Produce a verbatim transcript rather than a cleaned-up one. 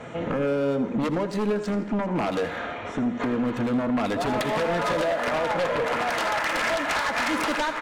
E emoțiile sunt normale. Sunt emoțiile normale. Cele puternice le au trecut. Ați discutat